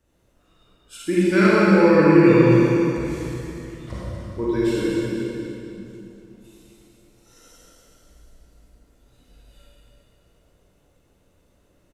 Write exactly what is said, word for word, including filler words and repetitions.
Speak now, or you know what they say.